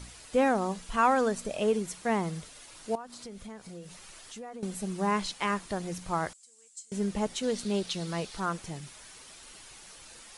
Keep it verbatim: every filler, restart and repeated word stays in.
Daryl, powerless to aid his friend, watched intently, dreading some rash act on his part to which his impetuous nature might prompt him.